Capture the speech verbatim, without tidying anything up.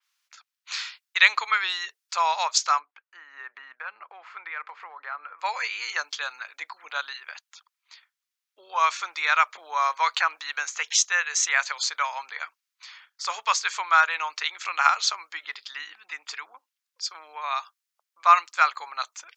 I den kommer vi ta avstamp i Bibeln och fundera på frågan, vad är egentligen det goda livet? Och fundera på vad kan Bibelns texter säga till oss idag om det. Så hoppas du får med dig någonting från det här som bygger ditt liv, din tro. Så varmt välkommen att